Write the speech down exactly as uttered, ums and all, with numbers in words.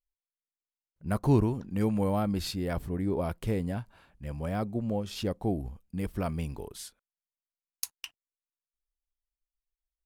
Nakuru nĩ ũmwe wa mĩciĩ ya bũrũri wa Kenya, na ĩmwe ya ngumo cia kũu nĩ flamingos.